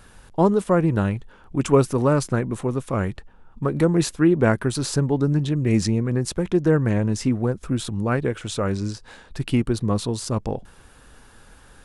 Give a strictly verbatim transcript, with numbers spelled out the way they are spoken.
On the Friday night, which was the last night before the fight, Montgomery's three backers assembled in the gymnasium and inspected their man as he went through some light exercises to keep his muscles supple.